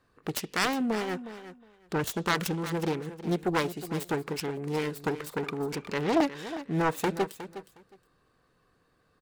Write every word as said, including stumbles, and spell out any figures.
почитаемое. Точно так же нужно время. Не пугайтесь, не столько же, не столько, сколько вы уже прожили, но все-таки